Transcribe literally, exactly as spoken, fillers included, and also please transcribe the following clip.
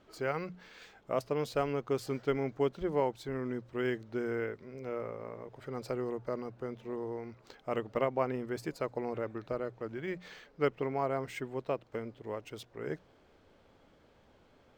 an. Asta nu înseamnă că suntem împotriva obținerii unui proiect de uh, cofinanțare europeană pentru a recupera banii investiți acolo în reabilitarea clădirii. Drept urmare, am și votat pentru acest proiect.